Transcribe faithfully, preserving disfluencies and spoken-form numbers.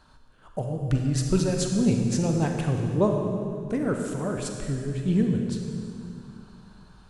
All bees possess wings, and on that count alone, they are far superior to humans.